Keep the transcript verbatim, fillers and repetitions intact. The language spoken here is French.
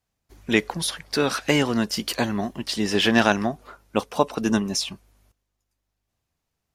Les constructeurs aéronautiques allemands utilisaient généralement leur propre dénomination.